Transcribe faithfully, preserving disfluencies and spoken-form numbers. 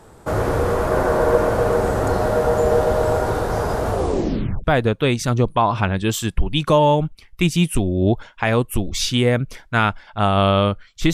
拜的对象就包含了就是土地公、地基主，还有祖先。那呃，其